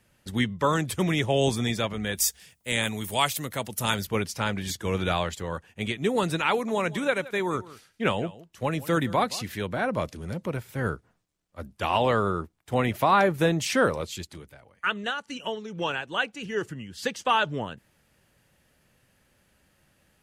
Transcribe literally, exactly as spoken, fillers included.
We've burned too many holes in these oven mitts, and we've washed them a couple times, but it's time to just go to the dollar store and get new ones. And I wouldn't want to do that if they were, you know, twenty, thirty bucks. You feel bad about doing that. But if they're a dollar twenty-five, then sure, let's just do it that way. I'm not the only one. I'd like to hear from you. six five one